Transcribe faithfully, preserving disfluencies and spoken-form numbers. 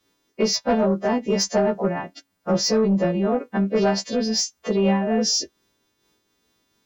És peraltat i està decorat, al seu interior, amb pilastres estriades